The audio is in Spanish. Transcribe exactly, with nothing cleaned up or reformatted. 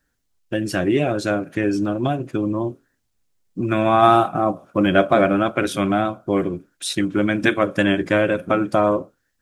Pensaría, o sea, que es normal que uno no va a poner a pagar a una persona por simplemente por tener que haber faltado